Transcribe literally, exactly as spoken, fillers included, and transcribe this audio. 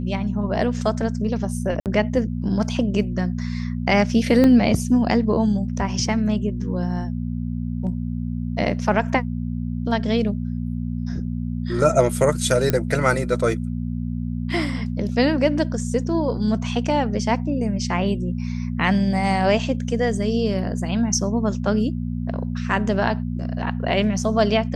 يعني هو بقاله فترة طويلة بس بجد مضحك جدا. آه في فيلم اسمه قلب أمه بتاع هشام ماجد و آه، اتفرجت على غيره. لا، ما اتفرجتش عليه. ده بيتكلم عن ايه ده؟ طيب. الفيلم بجد قصته مضحكة بشكل مش عادي، عن آه، واحد كده زي زعيم عصابة بلطجي، أو حد بقى زعيم عصابة ليه